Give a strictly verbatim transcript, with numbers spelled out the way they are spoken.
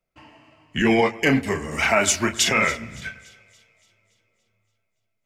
Your Emperor has returned.